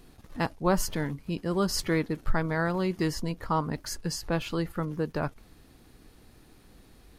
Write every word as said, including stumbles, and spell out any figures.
At Western, he illustrated primarily Disney comics, especially from the Duck.